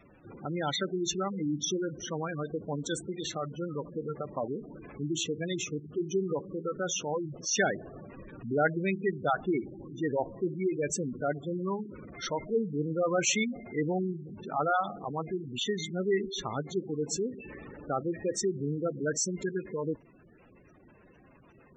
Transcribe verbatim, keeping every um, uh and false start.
আমি আশা করেছিলাম এই উৎসবের সময় হয়তো পঞ্চাশ থেকে ষাট জন রক্তদাতা পাবো, কিন্তু সেখানে সত্তর জন রক্তদাতা স্ব ইচ্ছায় ব্লাড ব্যাংকের ডাকে যে রক্ত দিয়ে গেছেন, তার জন্য সকল বনগাঁবাসী এবং যারা আমাদের বিশেষভাবে সাহায্য করেছে তাদের কাছে বনগাঁ ব্লাড সেন্টারের তরফ